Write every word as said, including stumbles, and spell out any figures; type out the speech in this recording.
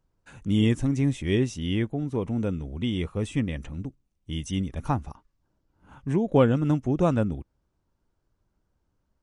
你曾经学习、工作中的努力和训练程度，以及你的看法。如果人们能不断的努力，